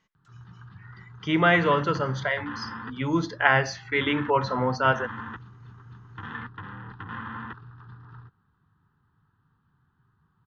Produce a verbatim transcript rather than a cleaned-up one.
Keema is also sometimes used as filling for samosas and